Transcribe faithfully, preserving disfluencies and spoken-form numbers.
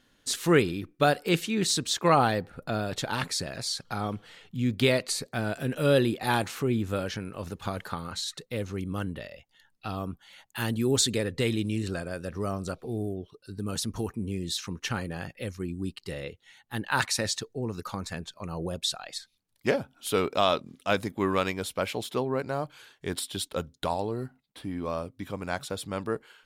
It's free, but if you subscribe uh, to Access, um, you get uh, an early ad-free version of the podcast every Monday. Um, and you also get a daily newsletter that rounds up all the most important news from China every weekday, and access to all of the content on our website. Yeah. So uh, I think we're running a special still right now. It's just a dollar to uh, become an Access member.